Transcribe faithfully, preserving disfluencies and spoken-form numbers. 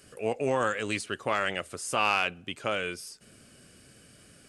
or, or at least requiring a facade because